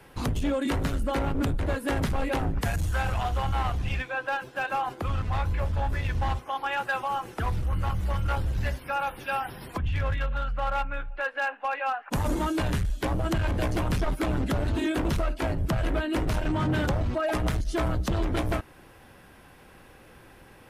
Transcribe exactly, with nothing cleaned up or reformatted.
Açıyor yıldızlara müptezel kaya. Sesler Adana, zirveden selam. Durmak yok omi, patlamaya devam. Yok bundan sonra ses kara filan. Uçuyor yıldızlara müptezel bayan. Harmanım, baba nerede çarşafın? Gördüğüm bu paketler benim dermanım. Hoppa yavaşça açıldı.